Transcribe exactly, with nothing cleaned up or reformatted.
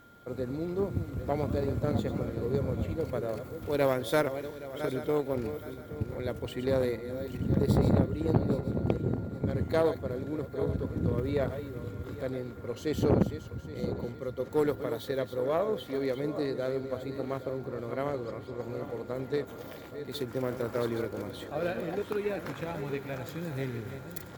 del mundo, vamos a tener instancias con el gobierno chino para poder avanzar, sobre todo con, con la posibilidad de, de seguir abriendo mercados para algunos productos que todavía están en procesos eh, con protocolos para ser aprobados, y obviamente dar un pasito más para un cronograma que para nosotros es muy importante, que es el tema del Tratado de Libre Comercio. Ahora, el otro día escuchábamos declaraciones del